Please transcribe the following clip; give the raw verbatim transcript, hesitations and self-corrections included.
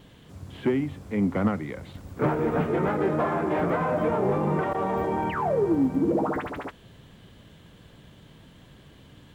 seis en Canarias. Radio Nacional de España, Radio uno.